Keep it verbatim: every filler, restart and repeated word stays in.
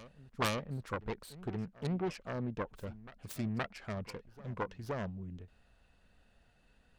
where, in the tropics, could an English army doctor have seen much hardship and got his arm wounded?